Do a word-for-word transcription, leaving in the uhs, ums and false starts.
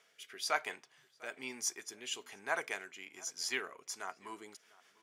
per second, that means its initial kinetic energy is zero. It's not moving.